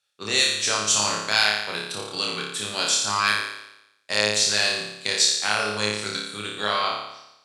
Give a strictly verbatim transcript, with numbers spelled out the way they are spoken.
Liv jumps on her back, but it took a little bit too much time. Edge then gets out of the way for the coup de grace.